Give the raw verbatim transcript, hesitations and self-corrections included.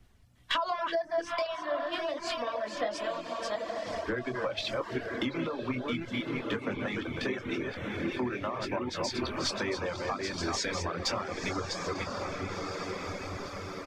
How long does it stay in the human small intestine? Very good question. Even though we eat, eat, eat different things, we take the food in our small intestines will stay in their body for the same amount of time.